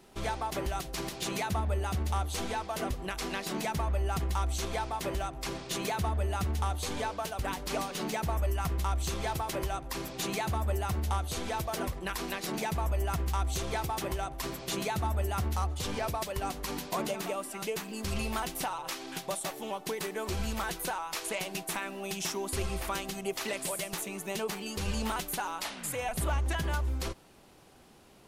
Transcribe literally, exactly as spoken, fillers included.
She a bubble up, she a bubble up, up, she a bubble up, nah, nah, she a bubble up, up, she a bubble up, she a bubble up, up, she a bubble up, that girl, she a bubble up, up, she a bubble up, she a bubble up, up, she a bubble up, nah, nah, she a bubble up, up, she a bubble up, she a bubble up, up, she a bubble up. All them girls say they really, really matter, but so from what way they don't really matter. Say anytime when you show, say you find you the flex, all them things they don't really, really matter. Say I swag turn up.